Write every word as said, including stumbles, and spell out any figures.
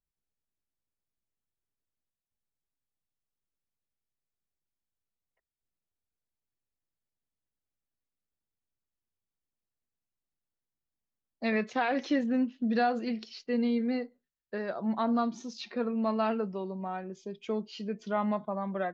Evet, herkesin biraz ilk iş deneyimi e, anlamsız çıkarılmalarla dolu maalesef. Çoğu kişi de travma falan